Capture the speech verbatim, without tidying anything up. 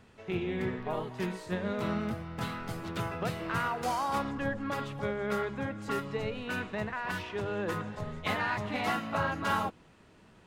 Here all too soon. But I wandered much further today than I should, and I can't find my